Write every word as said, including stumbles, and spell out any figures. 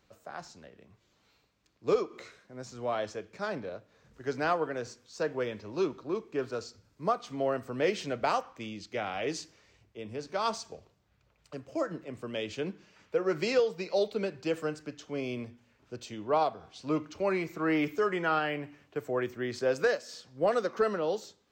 fascinating. Luke, and this is why I said kinda, because now we're going to segue into Luke. Luke gives us much more information about these guys in his gospel. Important information that reveals the ultimate difference between the two robbers. Luke twenty-three, thirty-nine to forty-three says this: one of the criminals